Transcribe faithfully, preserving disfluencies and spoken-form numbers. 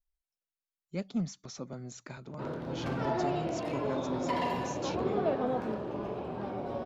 "Jakim sposobem zgadła, że młodzieniec pogadzał z jej mistrzynią?"